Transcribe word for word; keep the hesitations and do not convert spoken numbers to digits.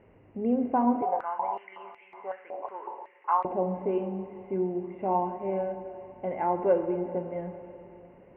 Names found in the nominee list this year include Au Tong Sen, Siew Shaw Her, and Albert Winsemius.